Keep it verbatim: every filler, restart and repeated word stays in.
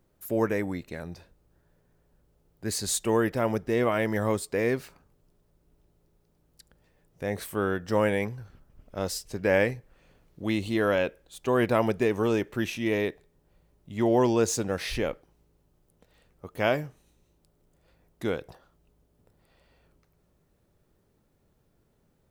four-day weekend. This is Storytime with Dave. I am your host, Dave. Thanks for joining us today. We here at Storytime with Dave really appreciate your listenership. Okay? Good.